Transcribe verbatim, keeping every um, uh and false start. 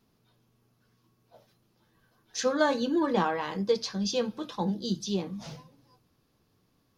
除了一目了然地呈现不同意见